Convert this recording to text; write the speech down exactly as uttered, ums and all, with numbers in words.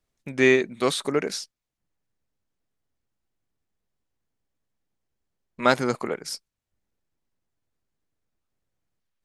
de dos colores, más de dos colores.